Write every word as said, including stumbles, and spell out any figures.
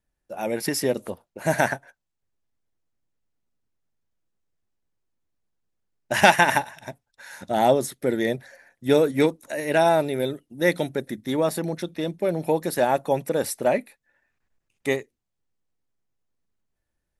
A ver si es cierto. Ah, pues, súper bien. Yo, yo era a nivel de competitivo hace mucho tiempo en un juego que se llama Counter-Strike, que